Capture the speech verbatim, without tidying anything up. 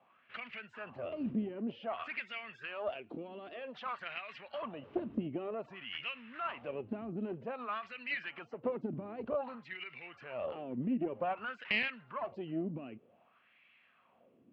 Conference Center. eight p m sharp. Tickets are on sale at Kuala and Charterhouse for only fifty Ghana cedi. The night of a thousand and ten laughs and music is supported by Golden Tulip Hotel, our media partners, and brought to you by